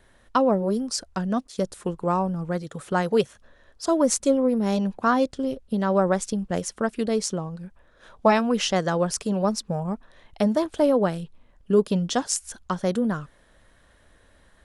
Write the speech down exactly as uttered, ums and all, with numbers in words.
Our wings are not yet full grown or ready to fly with, so we still remain quietly in our resting place for a few days longer, when we shed our skin once more, and then fly away, looking just as I do now.